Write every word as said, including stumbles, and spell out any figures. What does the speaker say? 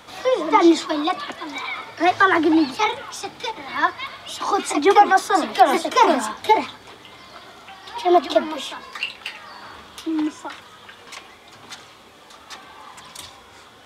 استني شوي لا تطلع. هاي طلع قبل سكرها. خذ سكرها نصها. سكرها سكرها سكرها. عشان ما تكبش.